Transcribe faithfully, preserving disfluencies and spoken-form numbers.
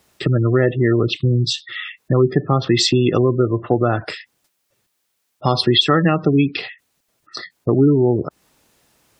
come in red here, which means you know, we could possibly see a little bit of a pullback, possibly starting out the week, but we will